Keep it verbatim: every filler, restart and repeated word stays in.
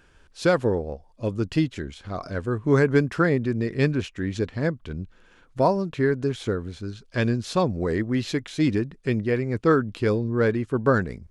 Several of the teachers, however, who had been trained in the industries at Hampton, volunteered their services, and in some way we succeeded in getting a third kiln ready for burning.